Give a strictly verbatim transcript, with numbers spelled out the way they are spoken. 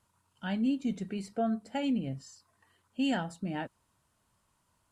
I need you to be spontaneous. He asked me out.